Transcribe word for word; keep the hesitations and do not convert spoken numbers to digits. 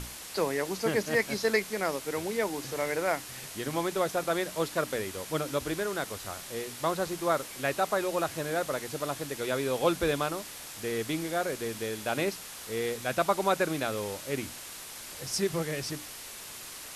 Y a gusto que estoy aquí seleccionado, pero muy a gusto, la verdad. Y en un momento va a estar también Óscar Pereiro. Bueno, lo primero una cosa, eh, vamos a situar la etapa y luego la general para que sepa la gente que hoy ha habido golpe de mano de Vingegaard, del de, de danés. Eh, ¿La etapa cómo ha terminado, Eri? Sí, porque si